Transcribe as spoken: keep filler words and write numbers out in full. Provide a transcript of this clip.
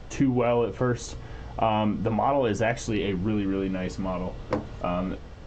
too well at first. Um, the model is actually a really, really nice model. Um,